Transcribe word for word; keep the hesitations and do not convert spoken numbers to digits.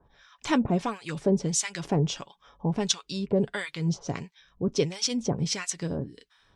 碳排放有分成三个范畴，范畴一跟二跟三，我简单先讲一下这个